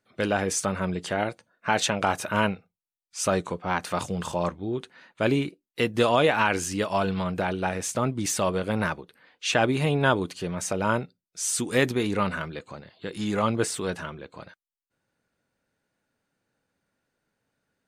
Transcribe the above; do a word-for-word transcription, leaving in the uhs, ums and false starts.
به لهستان حمله کرد، هرچند قطعاً سایکوپت و خونخوار بود، ولی ادعای ارضی آلمان در لهستان بی سابقه نبود. شبیه این نبود که مثلا سوئد به ایران حمله کنه یا ایران به سوئد حمله کنه.